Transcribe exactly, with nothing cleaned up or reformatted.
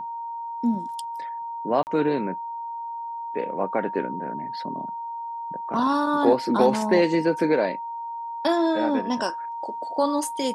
うん。ワープルームって分かれてるんだよね。その、だからあご、あ、あごステーの、ジずつぐらい選べうん、るじゃん。なんか、こ、ここのステー